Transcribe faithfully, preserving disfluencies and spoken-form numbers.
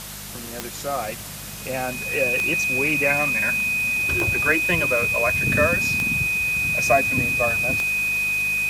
from the other side, and uh, it's way down there. The great thing about electric cars, aside from the environmental